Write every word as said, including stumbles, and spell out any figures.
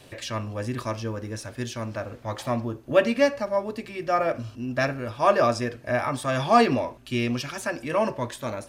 شان وزیر خارجه و دیگه سفیرشان در پاکستان بود و دیگه تفاوتی که داره در حال حاضر همسایه های ما که مشخصا ایران و پاکستان است